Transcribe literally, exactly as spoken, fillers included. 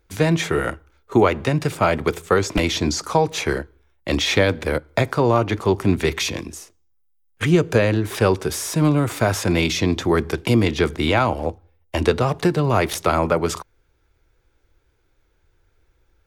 venturer who identified with First Nations culture and shared their ecological convictions. Riopelle felt a similar fascination toward the image of the owl and adopted a lifestyle that was